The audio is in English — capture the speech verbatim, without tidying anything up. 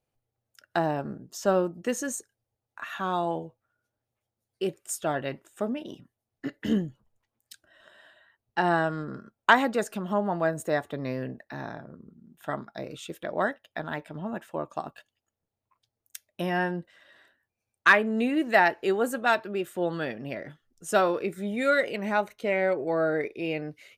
Um, so this is how it started for me. Um, I had just come home on Wednesday afternoon um, from a shift at work, and I come home at four o'clock. And I knew that it was about to be full moon here. So if you're in healthcare or in